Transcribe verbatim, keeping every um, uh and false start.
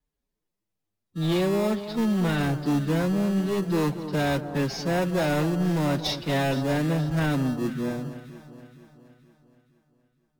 یه بار تو محدودمون یه دختر پسر در حال ماچ کردن هم بودن.